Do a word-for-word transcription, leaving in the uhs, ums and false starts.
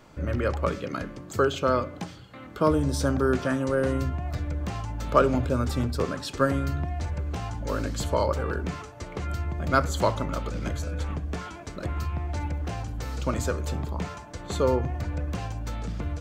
Maybe I'll probably get my first tryout probably in December, January. Probably won't play on the team until next spring or next fall, whatever. Like not this fall coming up, but the next next one, like twenty seventeen fall. So